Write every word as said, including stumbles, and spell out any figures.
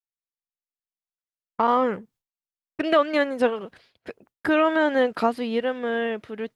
아, 근데 언니, 언니, 저, 그, 그러면은 가수 이름을 부를